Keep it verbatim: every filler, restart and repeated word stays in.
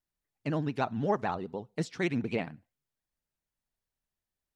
and only got more valuable as trading began.